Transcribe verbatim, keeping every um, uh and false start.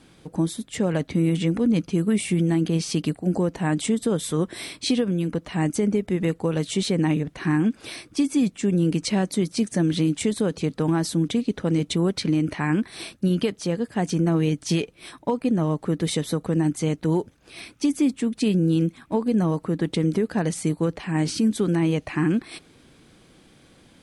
공수처라 퇴유진분의 대구 슈난게 시기 공고탄 주조수 실업닝부타 젠데비베고라 주세나유탕 지지 주닝기 차주 직점진 주조티 동아 송지기 토네 지워틀린탕 니겹 제거까지 나외지 오기나와 구도십소 권한 제도 지지 죽진인 오기나와 구도 점들 칼시고 타 신주나의 탕